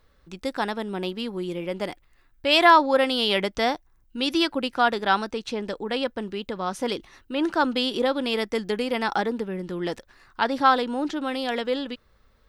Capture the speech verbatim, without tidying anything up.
இதில் கணவன் மனைவி உயிரிழந்தனர். பேராவூரணியை அடுத்த மிதியகுடிக்காடு கிராமத்தைச் சேர்ந்த உடையப்பன் வீட்டு வாசலில் மின்கம்பி இரவு நேரத்தில் திடீரென அறுந்து விழுந்துள்ளது. அதிகாலை மூன்று மணி அளவில்